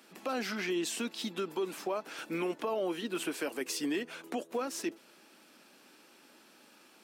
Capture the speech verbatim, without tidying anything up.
Pas juger ceux qui, de bonne foi, n'ont pas envie de se faire vacciner. Pourquoi c'est